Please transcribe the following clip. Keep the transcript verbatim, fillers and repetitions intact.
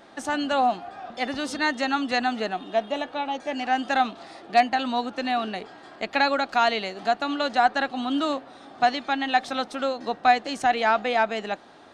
సందోహం ఎటు చూసినా జనం జనం జనం గద్దెల కాడైతే నిరంతరం గంటలు మోగుతూనే ఉన్నాయి, ఎక్కడా కూడా ఖాళీ లేదు. గతంలో జాతరకు ముందు పది పన్నెండు లక్షలు వచ్చుడు గొప్ప అయితే ఈసారి యాభై యాభై ఐదు లక్షలు